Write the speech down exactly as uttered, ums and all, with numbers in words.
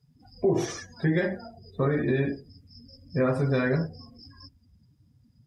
push, ठीक है, sorry ये यहाँ से जाएगा,